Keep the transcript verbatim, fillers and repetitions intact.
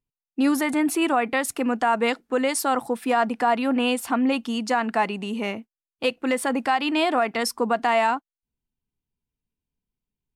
News agency Reuters के मुताबिक police और खुफिया अधिकारियों ने इस हमले की जानकारी दी है। एक पुलिस अधिकारी ने रॉयटर्स को बताया,